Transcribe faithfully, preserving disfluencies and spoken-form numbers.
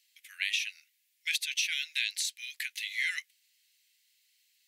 operation. Mister Chan then spoke at the Europe